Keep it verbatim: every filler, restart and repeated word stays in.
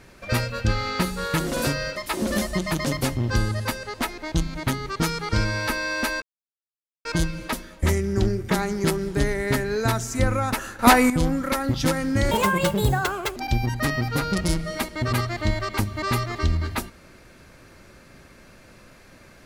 En un cañón de la sierra hay un rancho en el olvido.